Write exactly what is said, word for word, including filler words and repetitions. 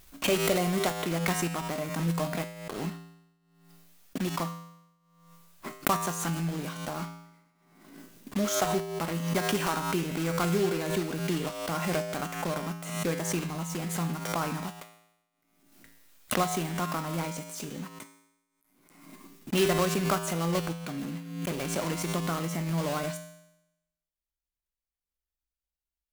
Heittelee mytättyjä käsipapereita Mikon reppuun. Miko. Vatsassani muljahtaa. Musta huppari ja kihara pilvi, joka juuri ja juuri piilottaa höröttävät korvat, joita silmälasien sannat painavat. Lasien takana jäiset silmät. Niitä voisin katsella loputtomiin, ellei se olisi totaalisen noloa ja